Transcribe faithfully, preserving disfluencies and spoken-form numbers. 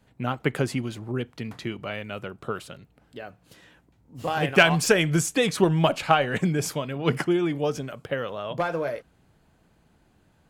not because he was ripped in two by another person. Yeah. By I'm off- saying the stakes were much higher in this one. It clearly wasn't a parallel. By the way,